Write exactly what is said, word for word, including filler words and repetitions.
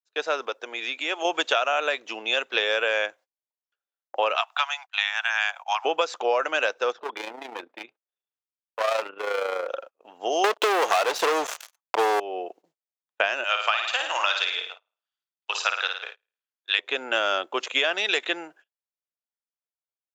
اس کے ساتھ بدتمیزی کی ہے. وہ بیچارہ لائک جونیئر پلیئر ہے اور اپ کمنگ پلیئر ہے اور وہ بس اسکواڈ میں رہتا ہے, اس کو گیم نہیں ملتی. پر وہ تو حارث رؤف کو فائن شائن ہونا چاہیے تھا اس حرکت پہ, لیکن کچھ کیا نہیں. لیکن